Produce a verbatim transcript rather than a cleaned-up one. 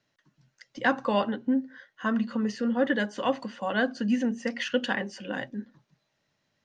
Die Abgeordneten haben die Kommission heute dazu aufgefordert, zu diesem Zweck Schritte einzuleiten.